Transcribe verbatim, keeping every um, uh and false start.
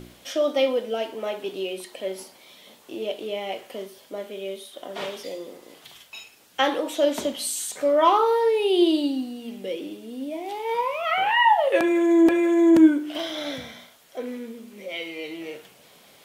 I'm sure they would like my videos because, yeah, yeah, because my videos are amazing. And also subscribe. Yeah. Um,